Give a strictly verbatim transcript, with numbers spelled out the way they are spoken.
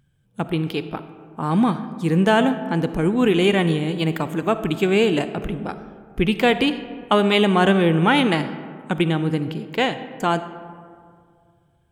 அப்படின்னு கேட்பான். ஆமாம், இருந்தாலும் அந்த பழுவூர் இளையராணியை எனக்கு அவ்வளவா பிடிக்கவே இல்லை அப்படின்பா. பிடிக்காட்டி அவன் மேலே மரம் வேணுமா என்ன அப்படின்னு அமுதன் கேட்க, சா